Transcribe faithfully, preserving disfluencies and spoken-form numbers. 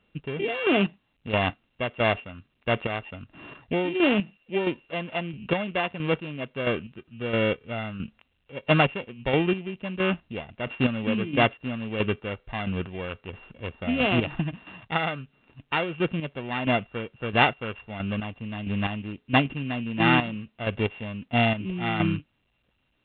too? Yeah. Yeah, that's awesome. That's awesome. Well, yeah. well, and and going back and looking at the the um, am I saying Bowley Weekender? Yeah, that's the only way that that's the only way that the pun would work. If if uh, yeah. yeah. um, I was looking at the lineup for, for that first one, the nineteen ninety-nine mm. edition, and mm. um,